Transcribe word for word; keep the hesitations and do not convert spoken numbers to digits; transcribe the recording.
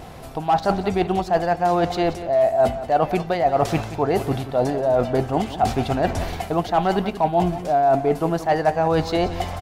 তো মাস্টার দুটি বেডরুমের সাইজ রাখা হয়েছে তেরো ফিট বাই এগারো ফিট করে দুটি বেডরুম পিছনের, এবং সামনে দুটি কমন বেডরুমের সাইজ রাখা হয়েছে